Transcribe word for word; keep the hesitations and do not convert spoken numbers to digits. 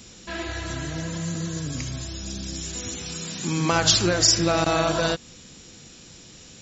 Much less love.